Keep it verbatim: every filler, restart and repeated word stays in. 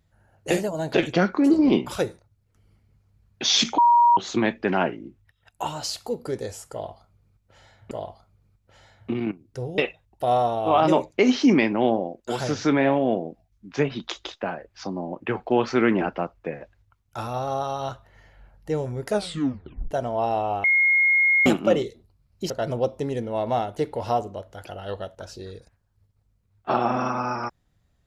え、えでもなんか、じゃ逆に、はい。四国おすすめってない？あ、四国ですか。か。うん。どう、え、あの、でも、愛媛のおはい。すすめをぜひ聞きたい。その、旅行するにあたって。あー、でも昔行ったのは、うんうん。やっぱり、石とか登ってみるのは、まあ結構ハードだったからよかったし、ああ。